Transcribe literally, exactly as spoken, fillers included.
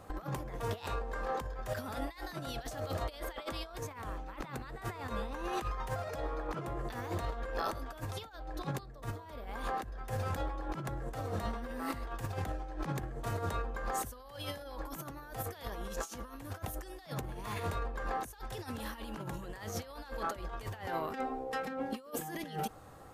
僕だけ。こんなのに居場所特定されるようじゃまだまだだよね。え、ガキはとっとと帰れ。そういうお子様扱いが一番ムカつくんだよね。さっきの見張りも同じようなこと言ってたよ。要するに